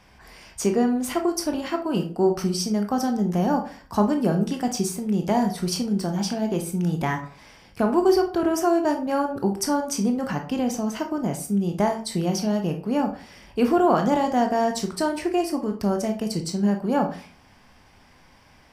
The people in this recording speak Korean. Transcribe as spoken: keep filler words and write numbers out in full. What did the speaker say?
지금 사고 처리하고 있고 불씨는 꺼졌는데요. 검은 연기가 짙습니다. 조심 운전하셔야겠습니다. 경부고속도로 서울 방면 옥천 진입로 갓길에서 사고 났습니다. 주의하셔야겠고요. 이후로 원활하다가 죽전 휴게소부터 짧게 주춤하고요.